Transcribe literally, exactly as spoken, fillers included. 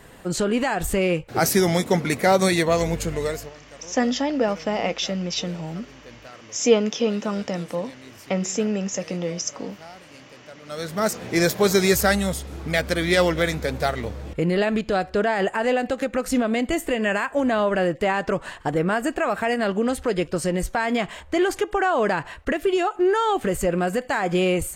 consolidarse. Ha sido muy complicado, he llevado muchos lugares a bancarrota. Sunshine Welfare Action Mission Home, Sian King Tong Temple, and Singming Secondary School. Una vez más, y después de diez años me atreví a volver a intentarlo. En el ámbito actoral, adelantó que próximamente estrenará una obra de teatro, además de trabajar en algunos proyectos en España, de los que por ahora prefirió no ofrecer más detalles.